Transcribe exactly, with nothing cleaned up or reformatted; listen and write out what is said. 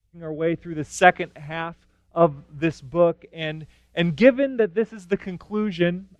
our way through the second half of this book, and and given that this is the conclusion